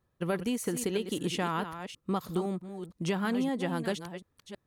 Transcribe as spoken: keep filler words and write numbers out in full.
وردی سلسلے کی اشاعت مخدوم جہانیاں جہاں گشت